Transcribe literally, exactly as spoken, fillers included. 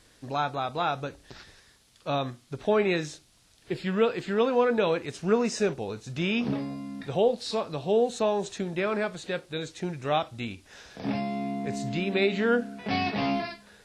blah, blah, blah. But um, the point is, if you, re if you really want to know it, it's really simple. It's D. The whole, so the whole song's tuned down half a step, then it's tuned to drop D. It's D major,